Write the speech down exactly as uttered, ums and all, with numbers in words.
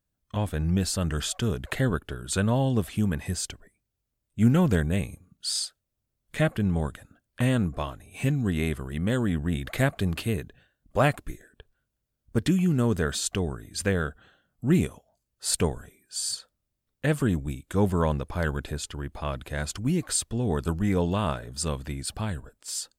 often misunderstood characters in all of human history. You know their names: Captain Morgan, Anne Bonny, Henry Avery, Mary Read, Captain Kidd, Blackbeard. But do you know their stories, their real stories? Every week over on the Pirate History Podcast, we explore the real lives of these pirates.